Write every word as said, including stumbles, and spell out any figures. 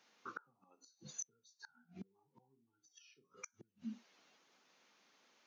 Cards the first time you are almost sure to win.